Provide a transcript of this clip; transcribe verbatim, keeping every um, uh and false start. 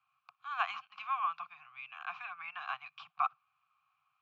no like it's different from talking to Reina I feel like Reina I need to keep up